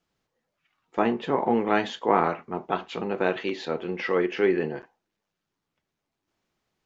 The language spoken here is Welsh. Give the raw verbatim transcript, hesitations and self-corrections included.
Faint o onglau sgwâr mae baton y ferch isod yn troi trwyddyn nhw?